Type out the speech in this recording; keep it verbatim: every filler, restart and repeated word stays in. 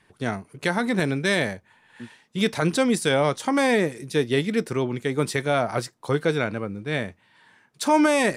그냥 이렇게 하게 되는데 이게 단점이 있어요. 처음에 이제 얘기를 들어보니까 이건 제가 아직 거기까지는 안 해봤는데 처음에